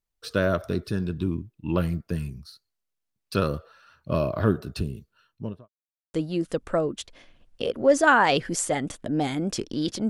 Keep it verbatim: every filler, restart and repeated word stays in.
staff, they tend to do lame things to uh, hurt the team. The youth approached. It was I who sent the men to eat and